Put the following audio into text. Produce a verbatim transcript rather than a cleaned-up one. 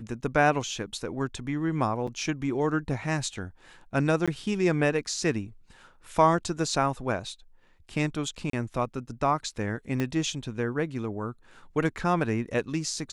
that the battleships that were to be remodeled should be ordered to Hastur, another Heliometic city, far to the southwest. Kantos Kan thought that the docks there, in addition to their regular work, would accommodate at least six